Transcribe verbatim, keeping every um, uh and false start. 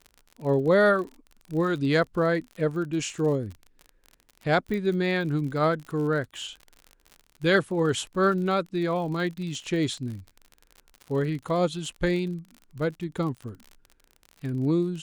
or where were the upright ever destroyed? Happy the man whom God corrects. Therefore spurn not the Almighty's chastening, for he causes pain but to comfort, and wounds